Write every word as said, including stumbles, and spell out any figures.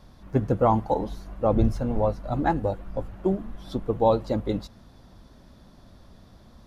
With the Broncos, Robinson was a member of two Super Bowl championships.